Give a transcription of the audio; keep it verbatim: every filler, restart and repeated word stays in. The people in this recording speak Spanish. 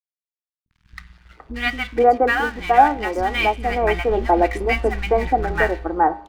Durante el Principado de Nero, la zona este del Palatino fue extensamente reformada.